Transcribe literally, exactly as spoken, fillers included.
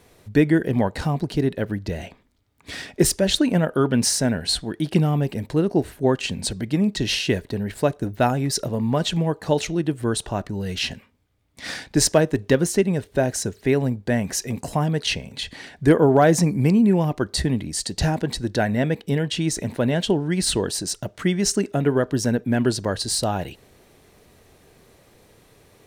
bigger and more complicated every day. Especially in our urban centers, where economic and political fortunes are beginning to shift and reflect the values of a much more culturally diverse population. Despite the devastating effects of failing banks and climate change, there are rising many new opportunities to tap into the dynamic energies and financial resources of previously underrepresented members of our society.